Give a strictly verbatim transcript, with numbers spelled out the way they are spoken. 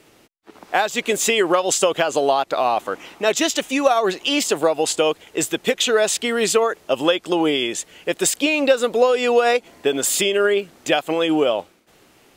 As you can see, Revelstoke has a lot to offer. Now, just a few hours east of Revelstoke is the picturesque ski resort of Lake Louise. If the skiing doesn't blow you away, then the scenery definitely will.